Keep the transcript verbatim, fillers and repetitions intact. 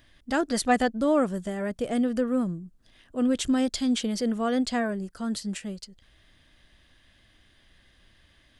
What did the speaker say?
Doubtless by that door over there at the end of the room, on which my attention is involuntarily concentrated.